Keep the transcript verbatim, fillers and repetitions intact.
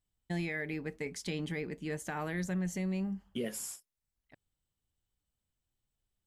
familiarity with the exchange rate with U S dollars, I'm assuming? Yes.